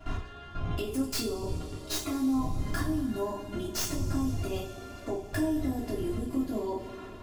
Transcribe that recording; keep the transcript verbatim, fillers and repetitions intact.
蝦夷地を北の海の道と書いて北海道と呼ぶことを